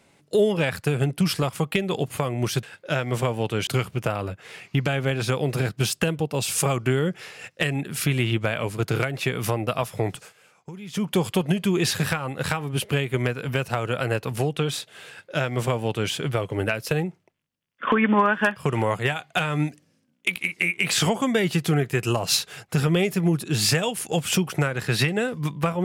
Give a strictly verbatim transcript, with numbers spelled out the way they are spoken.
onrechten hun toeslag voor kinderopvang moesten uh, mevrouw Wolters terugbetalen. Hierbij werden ze onterecht bestempeld als fraudeur en vielen hierbij over het randje van de afgrond. Hoe die zoektocht tot nu toe is gegaan, gaan we bespreken met wethouder Annette Wolters. Uh, mevrouw Wolters, welkom in de uitzending. Goedemorgen. Goedemorgen. Ja, um, ik, ik, ik schrok een beetje toen ik dit las. De gemeente moet zelf op zoek naar de gezinnen. Waarom